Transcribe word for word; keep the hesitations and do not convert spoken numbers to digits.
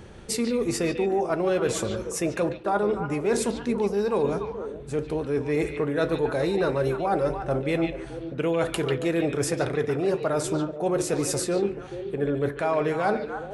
Y se detuvo a nueve personas. Se incautaron diversos tipos de drogas, ¿cierto? Desde clorhidrato de cocaína, marihuana, también drogas que requieren recetas retenidas para su comercialización en el mercado legal.